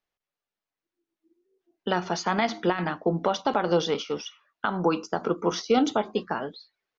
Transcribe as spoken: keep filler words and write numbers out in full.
La façana és plana, composta per dos eixos, amb buits de proporcions verticals.